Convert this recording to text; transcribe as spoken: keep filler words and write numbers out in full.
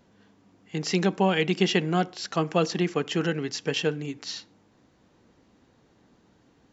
in Singapore education not compulsory for children with special needs